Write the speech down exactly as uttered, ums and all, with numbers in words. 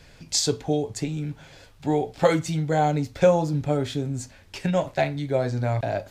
support team brought protein brownies, pills and potions. Cannot thank you guys enough. Uh,